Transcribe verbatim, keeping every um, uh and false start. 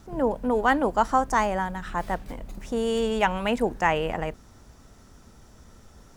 หนูหนูว่าหนูก็เข้าใจแล้วนะคะแต่พี่ยังไม่ถูกใจอะไร